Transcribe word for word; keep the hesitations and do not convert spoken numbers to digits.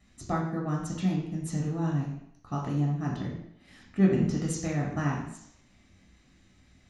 "Sparker wants a drink, and so do I," called the young hunter, driven to despair at last.